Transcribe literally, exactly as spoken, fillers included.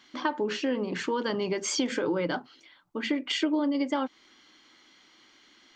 它不是你说的那个汽水味的，我是吃过那个叫